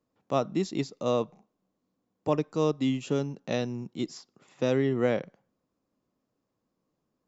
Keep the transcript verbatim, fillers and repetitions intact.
but this is a political decision and it's very rare